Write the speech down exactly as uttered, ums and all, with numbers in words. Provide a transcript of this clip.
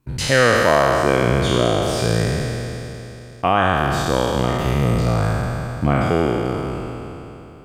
Terrified things will say, I have installed my king's eye, my whole